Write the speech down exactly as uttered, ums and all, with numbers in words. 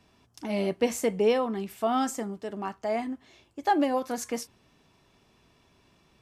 é, percebeu na infância, no útero materno, e também outras questões